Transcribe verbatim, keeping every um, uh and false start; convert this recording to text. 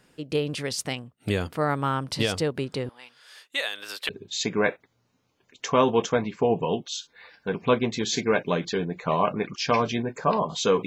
a dangerous thing yeah. for a mom to yeah. still be doing. Yeah, and there's a cigarette, twelve or twenty-four volts, and it'll plug into your cigarette lighter in the car, and it'll charge in the car. So